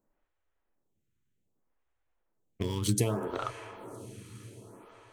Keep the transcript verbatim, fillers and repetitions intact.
哦，是这样子的。